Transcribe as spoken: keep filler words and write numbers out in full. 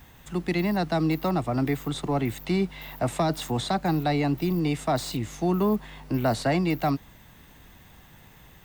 filoham-pirenena tamin'ny taona valo ambin'ny folo sy roa arivo ity fa tsy voasaka ny lay andiny ny fahasivifolo ny lazainy tamin'ny